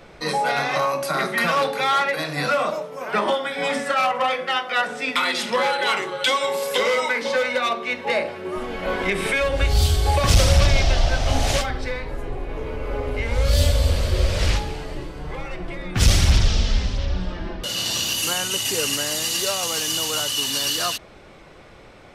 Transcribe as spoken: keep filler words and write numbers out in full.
It's been a long time. If you don't got it, look, the homie Eastside right now got C Ds right now. So make sure y'all get that. You feel me? Fuck the Wave is the new project. Man, look here, man. You already know what I do, man. Y'all.